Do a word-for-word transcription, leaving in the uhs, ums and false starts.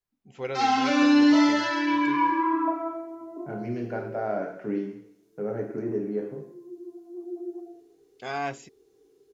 Fuera de Minecraft, A mí me encanta Creed. ¿Te acuerdas de Creed, el viejo? Ah, sí.